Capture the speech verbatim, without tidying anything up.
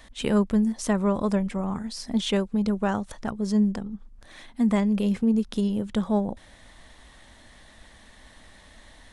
She opened several other drawers and showed me the wealth that was in them, and then gave me the key of the hole.